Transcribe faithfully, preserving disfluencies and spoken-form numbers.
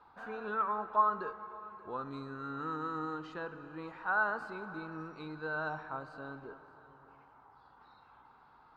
في العقد ومن شر حاسد إذا حسد.